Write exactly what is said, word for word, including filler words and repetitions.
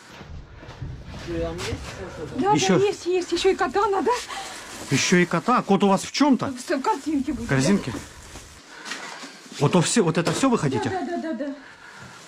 Да, еще... да, есть, есть. Еще и кота надо. Еще и кота? А кот у вас в чем-то? В корзинке будет. В корзинке? Да? Вот, все, вот это все вы хотите? Да, да, да, да.